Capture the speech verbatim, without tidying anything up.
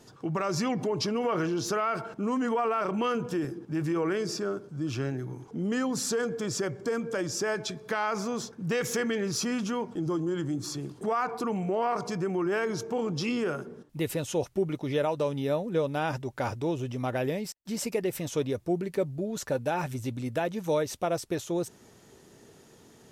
O Brasil continua a registrar número alarmante de violência de gênero. mil cento e setenta e sete casos de feminicídio em dois mil e vinte e cinco. Quatro mortes de mulheres por dia. Defensor Público-Geral da União, Leonardo Cardoso de Magalhães, disse que a Defensoria Pública busca dar visibilidade e voz para as pessoas